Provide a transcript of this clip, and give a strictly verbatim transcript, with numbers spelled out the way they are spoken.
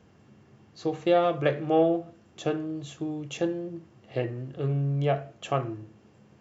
Sophia Blackmore Chen Sucheng and Ng Yat Chuan